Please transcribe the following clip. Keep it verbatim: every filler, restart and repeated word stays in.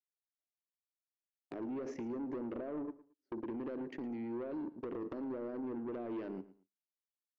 Al día siguiente en Raw, su primera lucha individual, derrotando a Daniel Bryan.